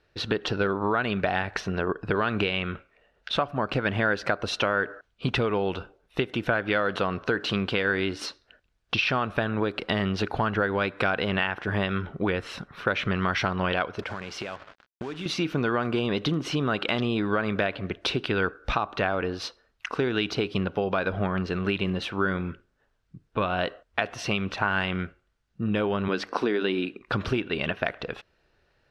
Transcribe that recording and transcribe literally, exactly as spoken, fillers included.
a bit to the running backs and the the run game. Sophomore Kevin Harris got the start. He totaled fifty-five yards on thirteen carries. Deshaun Fenwick and Zaquandre White got in after him, with freshman Marshawn Lloyd out with a torn A C L. What did you see from the run game? It didn't seem like any running back in particular popped out as clearly taking the bull by the horns and leading this room, but at the same time, no one was clearly completely ineffective.